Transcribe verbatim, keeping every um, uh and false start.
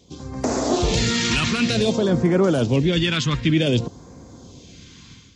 La planta de Opel en Figueruelas volvió ayer a su actividad.